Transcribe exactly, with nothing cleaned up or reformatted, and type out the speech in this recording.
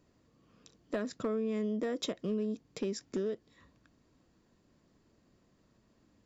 Does Coriander Chutney taste good?